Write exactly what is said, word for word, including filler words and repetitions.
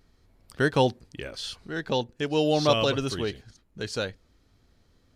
Very cold. Yes. Very cold. It will warm Some up later this freezing. week, they say.